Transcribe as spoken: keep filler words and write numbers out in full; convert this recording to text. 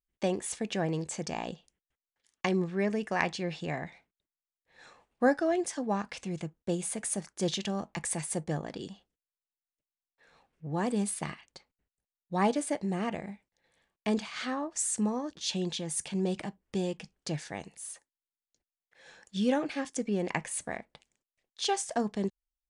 Thanks for joining today. I'm really glad you're here. We're going to walk through the basics of digital accessibility. What is that? Why does it matter? And how small changes can make a big difference. You don't have to be an expert. Just open